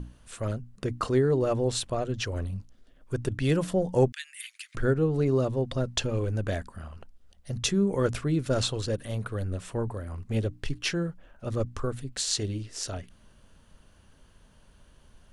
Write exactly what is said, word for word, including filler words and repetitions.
front the clear level spot adjoining, with the beautiful open and comparatively level plateau in the background, and two or three vessels at anchor in the foreground made a picture of a perfect city site.